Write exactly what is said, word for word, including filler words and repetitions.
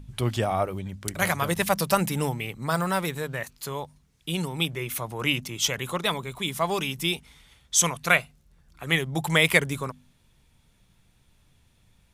chiaro, quindi poi raga, ma avete fatto tanti nomi, ma non avete detto i nomi dei favoriti. Cioè ricordiamo che qui i favoriti sono tre, almeno i bookmaker dicono